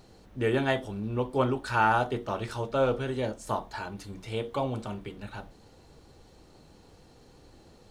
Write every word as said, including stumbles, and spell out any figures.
เดี๋ยวยังไงผมรบกวนลูกค้าติดต่อที่เคาน์เตอร์เพื่อที่จะสอบถามถึงเทปกล้องวงจรปิดนะครับ